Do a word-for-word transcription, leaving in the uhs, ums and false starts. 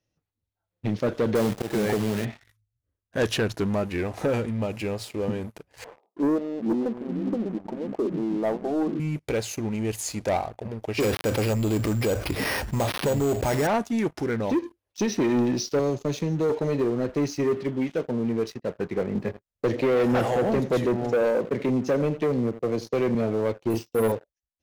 Infatti abbiamo un po' in comune. Eh certo, immagino, immagino assolutamente. Comunque lavori presso l'università, comunque cioè stai facendo dei progetti, ma sono pagati oppure no? Sì, sì, sì, sto facendo come dire una tesi retribuita con l'università praticamente, perché nel ah, frattempo ho detto, perché inizialmente un mio professore mi aveva chiesto